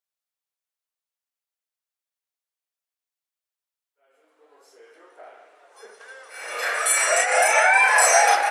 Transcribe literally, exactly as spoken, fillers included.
Você, viu, cara?